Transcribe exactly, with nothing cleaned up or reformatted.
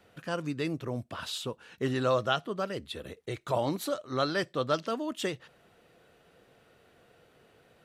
cercarvi dentro un passo e gliel'ho dato da leggere e Cons l'ha letto ad alta voce